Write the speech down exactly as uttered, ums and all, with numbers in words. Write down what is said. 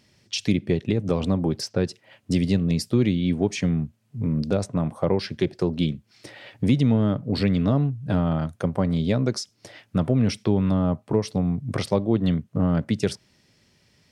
четыре-пять лет должна будет стать дивидендной историей и, в общем, даст нам хороший capital gain. Видимо, уже не нам, а компании Яндекс. Напомню, что на прошлом, прошлогоднем а, питерском